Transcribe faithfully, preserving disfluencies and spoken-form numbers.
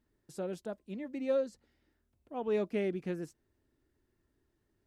this other stuff in your videos, probably okay because it's